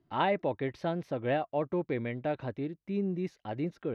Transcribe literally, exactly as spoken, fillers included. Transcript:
I पॉकेट्सांत सगळ्या auto पेमेंटां खातीर तीन दीस आदींच कऴय.